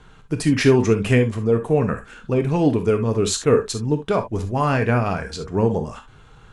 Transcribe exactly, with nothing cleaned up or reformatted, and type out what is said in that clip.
The two children came from their corner, laid hold of their mother's skirts, and looked up with wide eyes at Romola.